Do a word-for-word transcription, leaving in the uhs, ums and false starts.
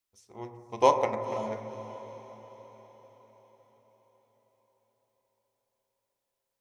بس هو متوقع انك تكون عارف.